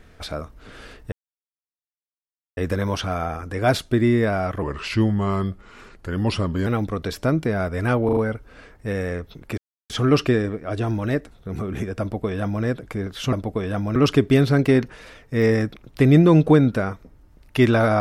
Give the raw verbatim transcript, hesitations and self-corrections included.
pasado. Ahí tenemos a De Gasperi, a Robert Schuman, tenemos a un protestante, a Adenauer, eh, que son los que, a Jean Monnet, no me olvidé tampoco de Jean Monnet, que son tampoco de Jean Monnet, los que piensan que, eh, teniendo en cuenta que la